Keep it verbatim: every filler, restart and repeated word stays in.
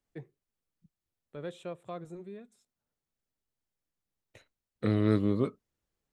Okay. Bei welcher Frage sind wir jetzt? Äh,